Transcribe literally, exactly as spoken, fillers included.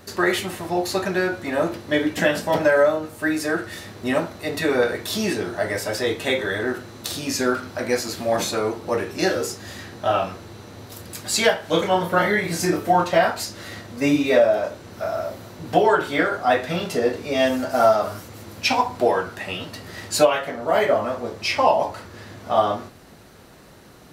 Inspiration for folks looking to, you know, maybe transform their own freezer, you know, into a keyser. I guess I say kegerator. Keyser, I guess, is more so what it is. Um, so yeah, looking on the front here, you can see the four taps. The uh, uh, board here I painted in um, chalkboard paint, so I can write on it with chalk. Um,